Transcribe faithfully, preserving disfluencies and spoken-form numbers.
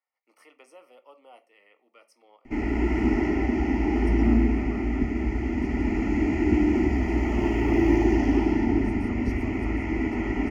נתחיל בזה ועוד מעט הוא בעצמו...